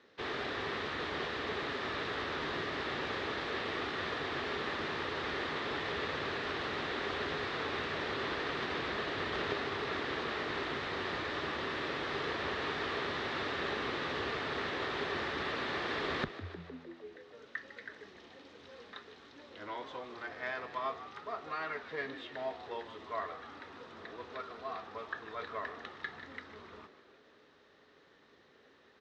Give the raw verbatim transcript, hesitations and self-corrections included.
And also I'm going to add about, about nine or ten small cloves of garlic. It'll look like a lot, but we like garlic.